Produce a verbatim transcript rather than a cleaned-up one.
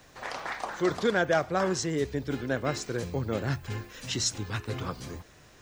Furtuna de aplauze e pentru dumneavoastră, onorată și stimată doamnă.